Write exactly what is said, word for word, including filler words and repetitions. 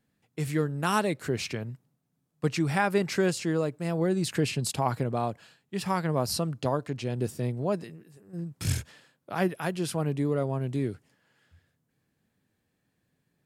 If you're not a Christian, but you have interest, or you're like, man, what are these Christians talking about? You're talking about some dark agenda thing. What? Pff, I, I just want to do what I want to do.